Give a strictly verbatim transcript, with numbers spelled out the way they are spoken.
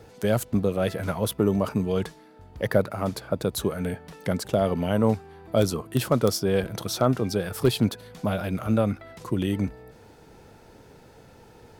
Werftenbereich eine Ausbildung machen wollt. Eckhart Arndt hat dazu eine ganz klare Meinung. Also, ich fand das sehr interessant und sehr erfrischend, mal einen anderen Kollegen